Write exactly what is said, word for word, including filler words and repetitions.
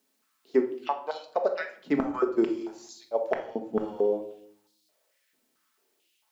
he would come down a couple of times. He came over to Singapore for